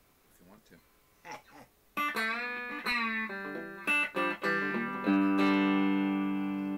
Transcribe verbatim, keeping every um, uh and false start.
if you want to.